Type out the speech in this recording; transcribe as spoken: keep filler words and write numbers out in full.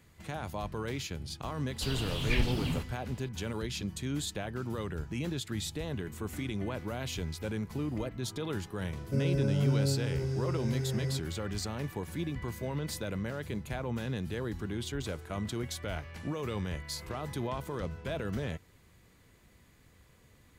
C A F operations. Our mixers are available with the patented Generation two staggered rotor, the industry standard for feeding wet rations that include wet distiller's grain. Made in the U S A, RotoMix mixers are designed for feeding performance that American cattlemen and dairy producers have come to expect. RotoMix, proud to offer a better mix.